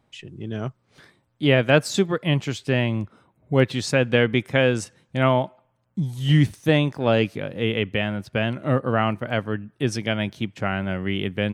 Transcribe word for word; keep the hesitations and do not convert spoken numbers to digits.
you know? Yeah, that's super interesting what you said there, because, you know, you think like a, a band that's been around forever isn't going to keep trying to reinvent